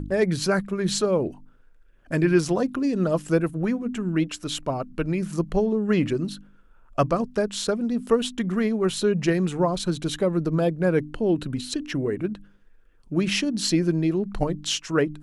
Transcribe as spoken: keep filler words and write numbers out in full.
Exactly so. And it is likely enough that if we were to reach the spot beneath the polar regions, about that seventy-first degree where Sir James Ross has discovered the magnetic pole to be situated, we should see the needle point straight